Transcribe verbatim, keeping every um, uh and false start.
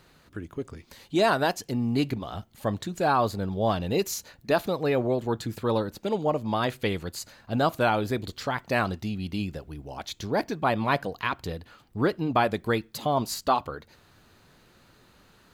pretty quickly. Yeah, that's Enigma from two thousand one, and it's definitely a World War Two thriller. It's been one of my favorites, enough that I was able to track down a D V D that we watched. Directed by Michael Apted, written by the great Tom Stoppard.